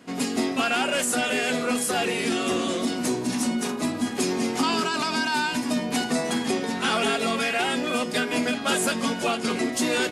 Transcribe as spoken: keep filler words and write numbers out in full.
para rezar el rosario. Ahora lo verán, ahora lo verán lo que a mí me pasa con cuatro muchachos.